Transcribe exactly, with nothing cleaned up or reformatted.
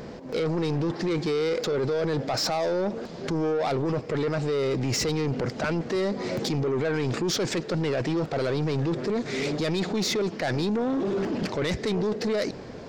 Es una industria que, sobre todo en el pasado, tuvo algunos problemas de diseño importantes que involucraron incluso efectos negativos para la misma industria, y a mi juicio el camino con esta industria